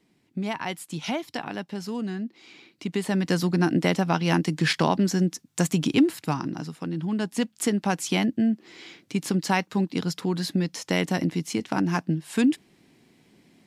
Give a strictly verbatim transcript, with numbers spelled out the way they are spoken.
Mehr als die Hälfte aller Personen, die bisher mit der sogenannten Delta-Variante gestorben sind, dass die geimpft waren. Also von den hundertsiebzehn Patienten, die zum Zeitpunkt ihres Todes mit Delta infiziert waren, hatten fünf